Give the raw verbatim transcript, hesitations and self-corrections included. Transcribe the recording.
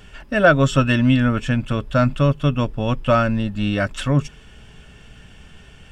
Nell'agosto del millenovecentottantotto, dopo otto anni di atroci